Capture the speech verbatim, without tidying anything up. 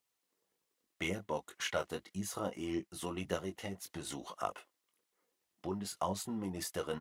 Baerbock stattet Israel Solidaritätsbesuch ab. Bundesaußenministerin